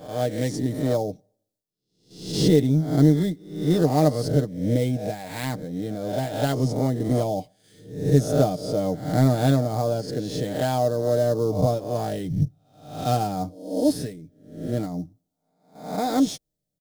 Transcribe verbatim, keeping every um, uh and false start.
uh, it makes me feel shitty. I mean, we, either one of us could have made that happen, you know, that, that was going to be all his stuff, so I don't, I don't know how that's going to shake out or whatever, but, like, uh, we'll see, you know, I, I'm sure